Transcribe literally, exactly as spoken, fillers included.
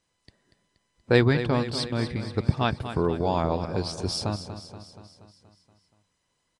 They went on smoking the pipe for a while as the sun